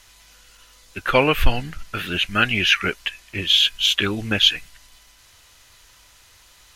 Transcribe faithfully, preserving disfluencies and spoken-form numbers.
The colophon of this manuscript is still missing.